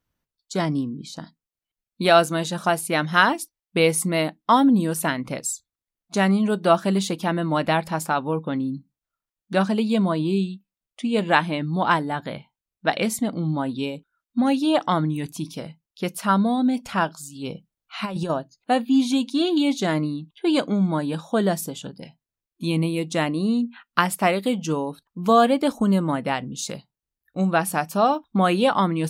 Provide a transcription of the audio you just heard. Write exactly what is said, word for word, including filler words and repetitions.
جنین میشن. یه آزمایش خاصی هم هست به اسم آمنیوسنتز. جنین رو داخل شکم مادر تصور کنین. داخل یه مایعی توی رحم معلقه و اسم اون مایع مایع آمنیوتیکه که تمام تغذیه، حیات و ویژگی یه جنین توی اون مایع خلاصه شده. دی ان ای جنین از طریق جفت وارد خون مادر میشه. اون وسطا مایع آمنیو